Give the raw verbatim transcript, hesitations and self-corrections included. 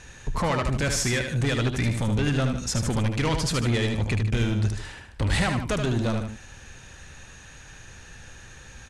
Carla punkt se delar lite info om bilen. Sen får man en gratis värdering och ett bud. De hämtar bilen